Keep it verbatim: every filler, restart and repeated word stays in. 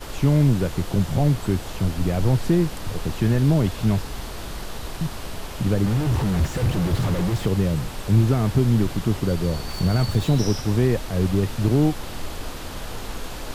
nous a fait comprendre que si on voulait avancer professionnellement et financièrement, il valait mieux qu'on accepte de travailler sur des hommes. On nous a un peu mis le couteau sous la gorge. On a l'impression de retrouver à E D F Hydro